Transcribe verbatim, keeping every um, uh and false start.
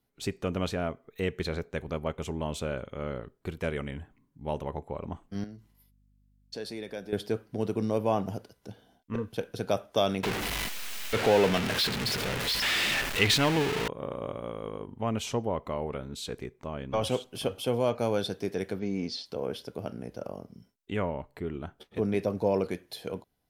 sitten on tämmöisiä eeppisiä settejä, kuten vaikka sulla on se ö, Criterionin valtava kokoelma. Mm. Se ei siinäkään tietysti ole muuta kuin noin vanhat, että mm. se, se kattaa niin kuin kolmanneksi niistä kaikista. Eikö se ollut äh, vain ne Sova-kauden setit tainnut? No, so, so, Sova-kauden setit, eli viisitoista, kohan niitä on. Joo, kyllä. Kun Et... niitä on kolmekymmentä, on